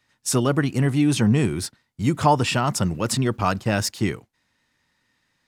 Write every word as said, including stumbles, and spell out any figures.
Celebrity interviews or news, you call the shots on what's in your podcast queue.